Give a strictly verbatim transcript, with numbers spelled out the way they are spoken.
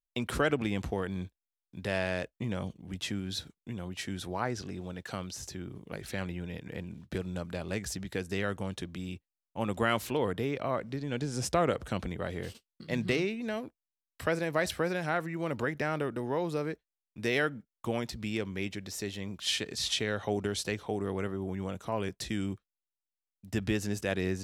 incredibly important that, you know, we choose, you know, we choose wisely when it comes to like family unit and building up that legacy, because they are going to be on the ground floor. They are, you know, this is a startup company right here. Mm-hmm. And they, you know, president, vice president, however you want to break down the, the roles of it, they are going to be a major decision sh- shareholder, stakeholder, or whatever you want to call it, to the business that is